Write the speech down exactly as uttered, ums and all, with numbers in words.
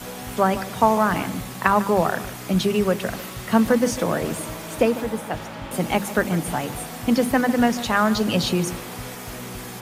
like Paul Ryan, Al Gore, and Judy Woodruff. Come for the stories, stay for the substance and expert insights into some of the most challenging issues